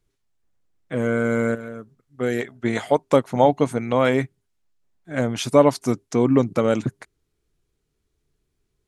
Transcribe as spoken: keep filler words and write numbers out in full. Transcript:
آه بي- بيحطك في موقف ان هو ايه، آه مش هتعرف ت- تقول له انت مالك.